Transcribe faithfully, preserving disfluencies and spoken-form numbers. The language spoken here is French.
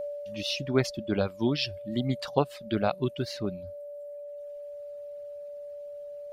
du sud-ouest de la Vosges, limitrophe de la Haute-Saône.